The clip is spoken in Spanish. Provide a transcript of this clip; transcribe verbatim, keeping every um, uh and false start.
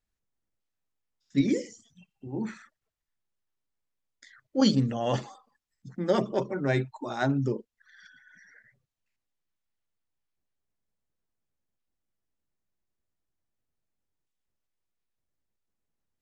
¿Sí? Uf. Uy, no, no, no hay cuándo.